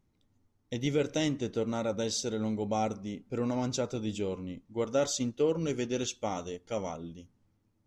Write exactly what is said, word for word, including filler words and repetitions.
È divertente tornare ad essere Longobardi per una manciata di giorni, guardarsi intorno e vedere spade, cavalli.